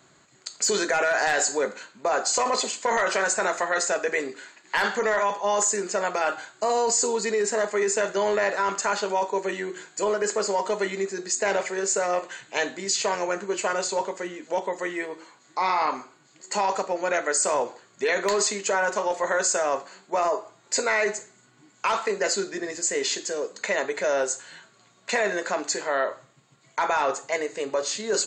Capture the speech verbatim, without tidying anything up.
Susie got her ass whipped. But so much for her trying to stand up for herself. They've been amping her up all season, telling her about, oh, Susie, you need to stand up for yourself. Don't let um, Tasha walk over you. Don't let this person walk over you. You need to stand up for yourself and be stronger when people are trying to walk over you, walk over you, um, talk up and whatever. So there goes she trying to talk over herself. Well, tonight, I think that Susie didn't need to say shit to Kenya because Kenya didn't come to her about anything, but she just